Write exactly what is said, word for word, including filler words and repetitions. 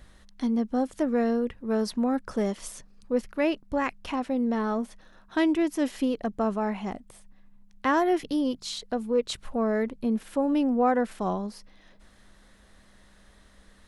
And above the road rose more cliffs, with great black cavern mouths hundreds of feet above our heads, out of each of which poured in foaming waterfalls